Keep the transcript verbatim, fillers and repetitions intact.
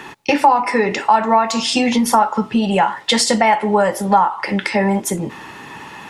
If I could, I'd write a huge encyclopedia just about the words luck and coincidence.